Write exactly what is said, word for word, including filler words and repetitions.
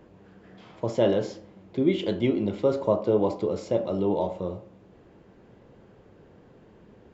for sellers to reach a deal in the first quarter was to accept a low offer